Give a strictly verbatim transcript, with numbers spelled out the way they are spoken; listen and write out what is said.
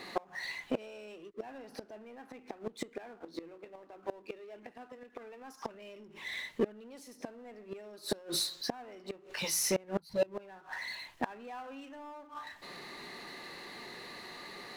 Eh, y claro, esto también afecta mucho y claro, pues yo lo que no tampoco quiero ya empezar a tener problemas con él. Los niños están nerviosos, ¿sabes? Yo qué sé, no sé, bueno, había oído...